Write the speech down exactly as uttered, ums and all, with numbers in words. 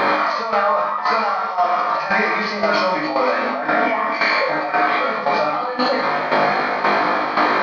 So now, so now, have you, you've seen our show before then, right? Yeah.